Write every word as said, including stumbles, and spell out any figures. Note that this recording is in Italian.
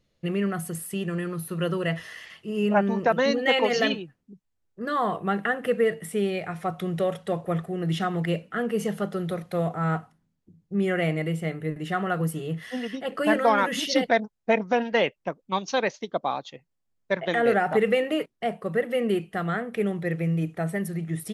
Nemmeno un assassino, né uno stupratore. In- non Gratuitamente è nella... così. No, ma anche per se ha fatto un torto a qualcuno, diciamo che anche se ha fatto un torto a minorenni, ad esempio, diciamola così, Quindi, di- ecco, io non perdona, dici riuscirei. per, per vendetta, non saresti capace. Per Eh, Allora, vendetta. per vendetta, ecco, per vendetta, ma anche non per vendetta, senso di giustizia.